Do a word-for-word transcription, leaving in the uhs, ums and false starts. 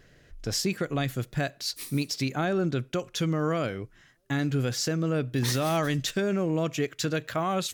The Secret Life of Pets meets the island of Doctor Moreau, and with a similar bizarre internal logic to the Cars